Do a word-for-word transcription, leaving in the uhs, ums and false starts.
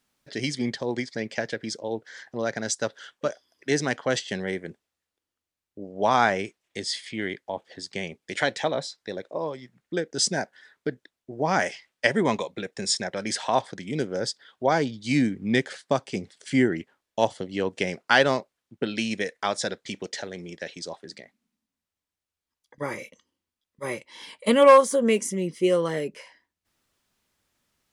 He's being told he's playing catch up, he's old, and all that kind of stuff. But here's my question, Raven. Why is Fury off his game? They tried to tell us. They're like, oh, you blipped the snap. But why? Everyone got blipped and snapped, at least half of the universe. Why you, Nick fucking Fury, off of your game? I don't believe it outside of people telling me that he's off his game. Right. Right. And it also makes me feel like